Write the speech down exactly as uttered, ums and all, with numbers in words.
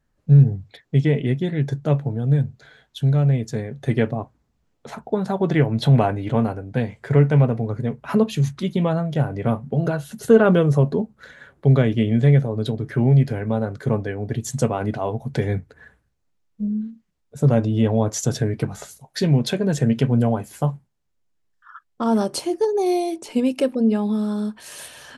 음, 이게 얘기를 듣다 보면은 중간에 이제 되게 막 사건, 사고들이 엄청 많이 일어나는데 그럴 때마다 뭔가 그냥 한없이 웃기기만 한 게 아니라 뭔가 씁쓸하면서도 뭔가 이게 인생에서 어느 정도 교훈이 될 만한 그런 내용들이 진짜 많이 나오거든. 음. 그래서 난 이 영화 진짜 재밌게 봤었어. 혹시 뭐 최근에 재밌게 본 영화 있어? 아, 나 최근에 재밌게 본 영화.